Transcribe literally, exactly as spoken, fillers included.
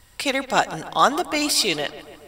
Kitterbutton on the base unit